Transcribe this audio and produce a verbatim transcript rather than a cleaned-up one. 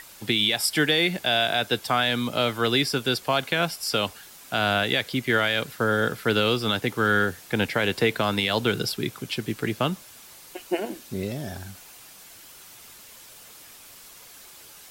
will be yesterday uh, at the time of release of this podcast. So uh, yeah, keep your eye out for, for those. And I think we're going to try to take on the Elder this week, which should be pretty fun. Mm-hmm. Yeah.